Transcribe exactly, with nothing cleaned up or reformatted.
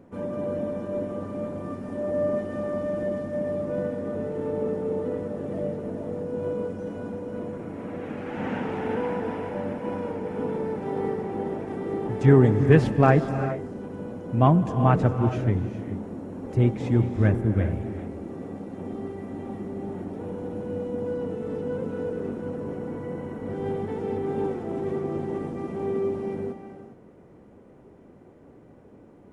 During this flight, Mount Matapuchri takes your breath away.